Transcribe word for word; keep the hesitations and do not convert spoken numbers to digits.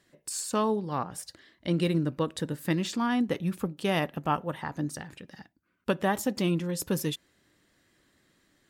so lost in getting the book to the finish line that you forget about what happens after that. But that's a dangerous position.